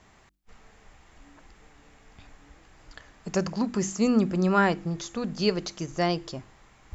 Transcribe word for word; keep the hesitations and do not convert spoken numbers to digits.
этот глупый свин не понимает мечту девочки зайки